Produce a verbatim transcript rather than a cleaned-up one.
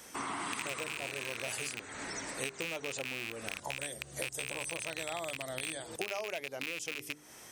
para recordar eso. Esto es una cosa muy buena. Hombre, este trozo se ha quedado de maravilla. Una obra que también solicitó